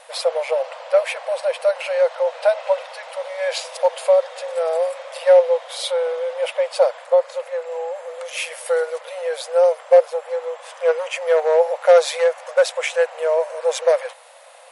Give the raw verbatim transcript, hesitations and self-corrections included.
samorządu. Dał się poznać także jako ten polityk, który jest otwarty na dialog z mieszkańcami. Bardzo wielu ludzi w Lublinie zna, bardzo wielu ludzi miało okazję bezpośrednio rozmawiać.